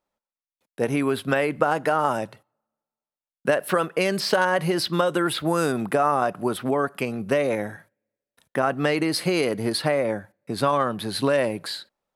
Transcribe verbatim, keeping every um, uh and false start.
that he was made by God, that from inside his mother's womb, God was working there. God made his head, his hair, his arms, his legs,